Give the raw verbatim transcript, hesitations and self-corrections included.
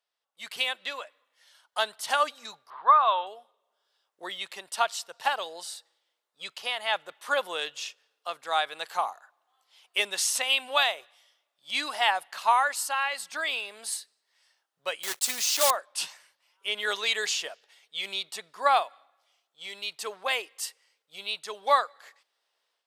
You can't do it. Until you grow where you can touch the pedals, you can't have the privilege of driving the car. In the same way, you have car-sized dreams, but you're too short in your leadership. You need to grow. You need to wait. You need to work.